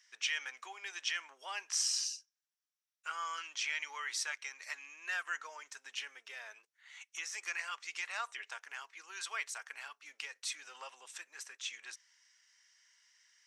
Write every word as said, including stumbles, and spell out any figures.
the gym and going to the gym once on January second and never going to the gym again isn't going to help you get healthier. It's not going to help you lose weight. It's not going to help you get to the level of fitness that you desire.